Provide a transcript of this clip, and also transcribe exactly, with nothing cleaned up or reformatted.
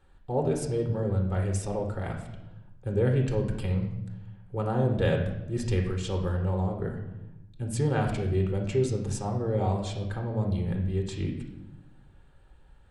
All this made Merlin by his subtle craft, and there he told the king, "When I am dead, these tapers shall burn no longer, and soon after the adventures of the Sangreal shall come among you and be achieved."